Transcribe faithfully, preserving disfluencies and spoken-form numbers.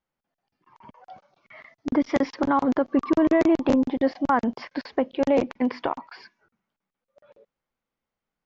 This is one of the peculiarly dangerous months to speculate in stocks.